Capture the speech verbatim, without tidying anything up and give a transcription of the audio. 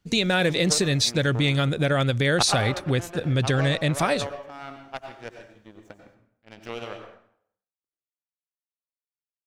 the amount of incidents that are being on the, that are on the V A E R site with Moderna and Pfizer. I suggest that you do the same and enjoy the rest.